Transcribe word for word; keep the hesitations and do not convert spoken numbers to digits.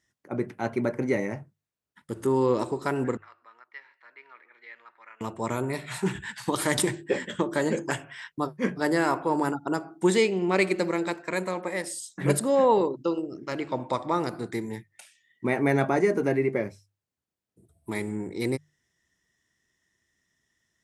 Abit akibat kerja ya? Betul, aku kan burnout banget ya tadi nge ngerjain laporan-laporan ya. Makanya makanya makanya aku sama anak-anak, "Pusing, mari kita berangkat ke rental P S, let's go!" Untung tadi kompak banget tuh timnya. Main main apa aja tuh tadi di P S? Main ini